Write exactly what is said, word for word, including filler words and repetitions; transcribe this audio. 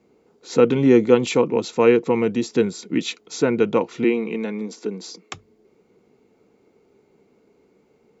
Suddenly A gun shot was fired from a distance, which sent the dogs fleeing in an instant.